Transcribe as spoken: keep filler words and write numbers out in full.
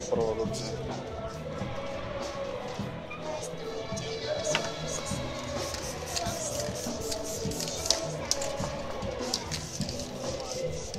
Produkce.